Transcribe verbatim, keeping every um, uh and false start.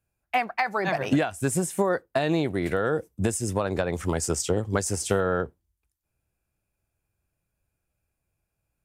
Everybody. Everybody. Yes, this is for any reader. This is what I'm getting from my sister. My sister